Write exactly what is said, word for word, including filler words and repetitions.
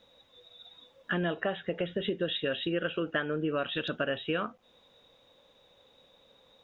En el cas que aquesta situació sigui resultant d'un divorci o separació,